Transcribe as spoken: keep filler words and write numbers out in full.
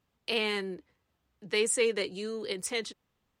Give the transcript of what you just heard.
And they say that you intentionally